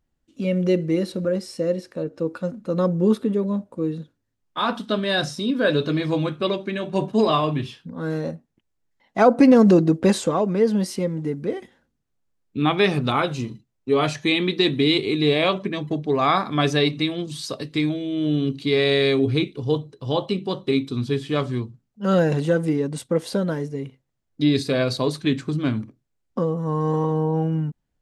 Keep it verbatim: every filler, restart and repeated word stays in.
I M D B sobre as séries, cara. Tô, ca- tô na busca de alguma coisa. Ah, tu também é assim, velho? Eu também vou muito pela opinião popular, ó, bicho. É, é a opinião do, do pessoal mesmo, esse I M D B? Na verdade, eu acho que o I M D B, ele é a opinião popular, mas aí tem um, sa- tem um que é o Hate- Hot- Rotten Potato, não sei se você já viu. Ah, é, já vi, é dos profissionais daí. Isso, é só os críticos mesmo. Ahn,